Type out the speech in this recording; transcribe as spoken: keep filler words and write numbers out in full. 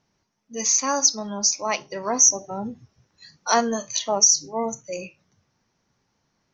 The salesman was like the rest of 'em, untrustworthy.